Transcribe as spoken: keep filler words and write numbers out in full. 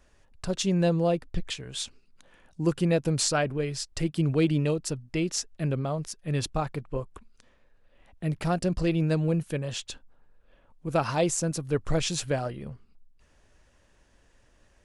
touching them like pictures, looking at them sideways, taking weighty notes of dates and amounts in his pocketbook, and contemplating them when finished, with a high sense of their precious value.